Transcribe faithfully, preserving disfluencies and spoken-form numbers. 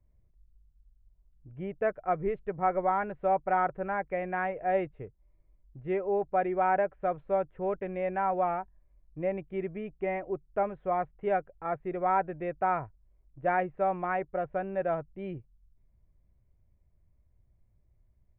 गीतक अभीष्ट भगवान सँ प्रार्थना कयनाइ अछि, जे ओ परिवारक सबसँ छोट नेना वा नेनकिर्बीकेँ उत्तम स्वास्थ्यक आशीर्वाद देताह जाहिसँ माय प्रसन्न रहतीह।